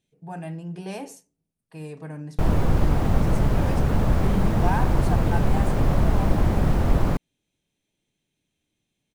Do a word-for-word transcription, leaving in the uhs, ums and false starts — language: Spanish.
Bueno, en inglés, que bueno, en español no, no sé si al revés, el lugar, o sea, planeas el lugar.